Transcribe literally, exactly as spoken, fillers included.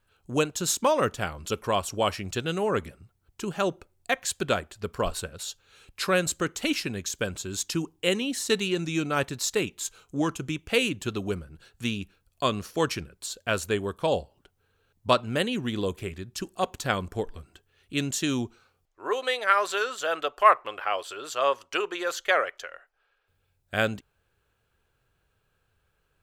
went to smaller towns across Washington and Oregon to help expedite the process. Transportation expenses to any city in the United States were to be paid to the women, the unfortunates, as they were called. But many relocated to uptown Portland, into rooming houses and apartment houses of dubious character. And